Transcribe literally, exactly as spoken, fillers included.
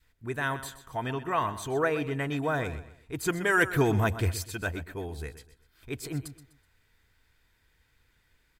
without communal grants or aid in any way. It's a miracle, my guest today calls it. It's in...